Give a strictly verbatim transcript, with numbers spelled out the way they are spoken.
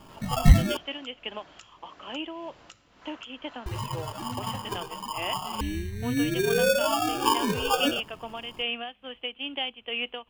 お話ししてるんですけども、赤色と聞いてたんですよ。おっしゃってたんですね。本当にでもなんか素敵な雰囲気に囲まれています。そして深大寺というと